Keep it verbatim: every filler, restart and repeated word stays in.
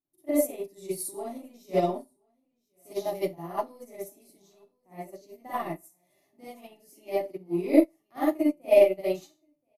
preceitos de sua religião, seja vedado o exercício de tais atividades, devendo-se lhe atribuir, a critério da